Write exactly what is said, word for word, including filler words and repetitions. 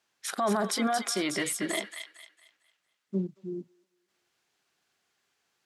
そう、まちまちですね。うんうん。